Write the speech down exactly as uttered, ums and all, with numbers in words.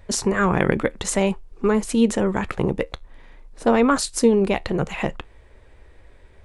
Just now, I regret to say, my seeds are rattling a bit, so I must soon get another head.